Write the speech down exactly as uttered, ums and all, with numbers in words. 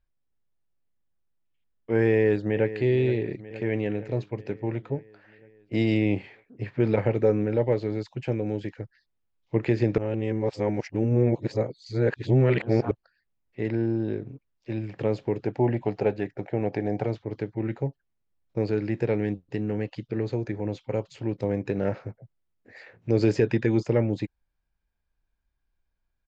Pues mira que, que venía en el transporte público y, y pues la verdad me la paso es escuchando música porque siento que ni más estamos que está, o sea, que es un mal ejemplo. el, el transporte público, el trayecto que uno tiene en transporte público, entonces literalmente no me quito los audífonos para absolutamente nada. No sé si a ti te gusta la música.